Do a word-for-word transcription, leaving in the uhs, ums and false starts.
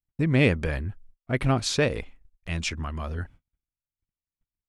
"They may have been. I cannot say," answered my mother.